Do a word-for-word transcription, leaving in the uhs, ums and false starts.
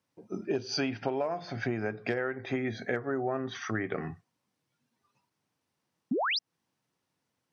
It's the philosophy that guarantees everyone's freedom.